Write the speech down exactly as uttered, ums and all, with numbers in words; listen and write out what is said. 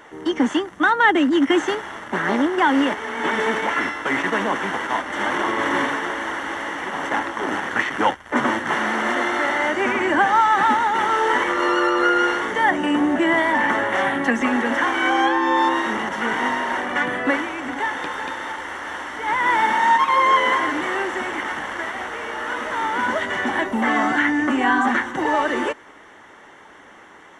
一颗星，妈妈的一颗星，达英药业。本时段药品广告请来药品指导下购买和使用。的音乐，从心中唱。每一个感觉，我要我的。